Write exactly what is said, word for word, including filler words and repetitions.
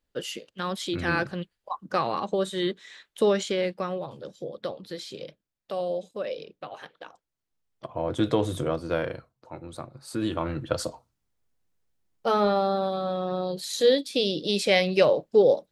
社群，然后其他可能广告啊，嗯、或是做一些官网的活动，这些都会包含到。哦，就都是主要是在网络上，实体方面比较少。呃，实体以前有过，